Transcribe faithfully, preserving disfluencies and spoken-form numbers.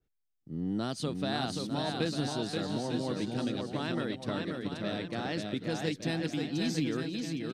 Not so fast. So Small fast. businesses are more and more becoming a primary target for bad guys because they tend to be easier, easier.